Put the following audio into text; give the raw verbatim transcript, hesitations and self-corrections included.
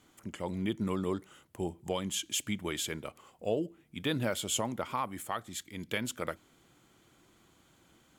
klokken nitten på Vojens Speedway Center. Og i den her sæson, der har vi faktisk en dansker, der